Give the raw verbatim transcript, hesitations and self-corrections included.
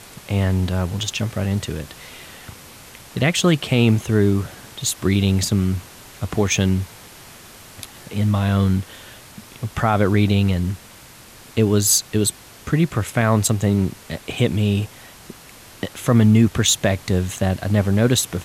and uh, we'll just jump right into it. It actually came through just reading some a portion in my own private reading, and it was it was pretty profound. Something hit me from a new perspective that I never noticed before.